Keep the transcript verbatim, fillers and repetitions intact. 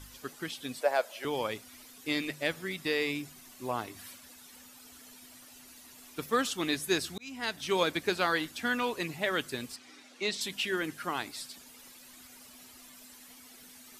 for Christians to have joy in everyday life. The first one is this: we have joy because our eternal inheritance is secure in Christ.